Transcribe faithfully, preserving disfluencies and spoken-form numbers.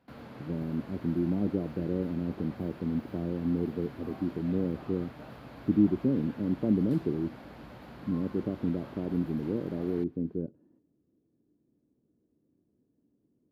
then I can do my job better, and I can help and inspire and motivate other people more to, to do the same. And fundamentally, you know, if we're talking about problems in the world, I really think that